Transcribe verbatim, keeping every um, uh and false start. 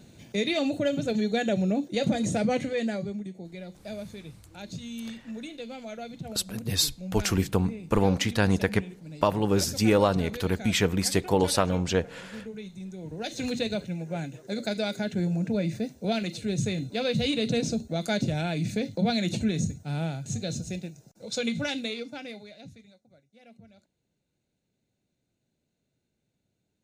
eri omukulembeze mu Uganda muno yapangisa abantu bena bemuli kwogera abafere ati mulinde mama alwabita. Sme dnes počuli v tom prvom čítaní také Pavlové zdieľanie, ktoré píše v liste Kolosanom, že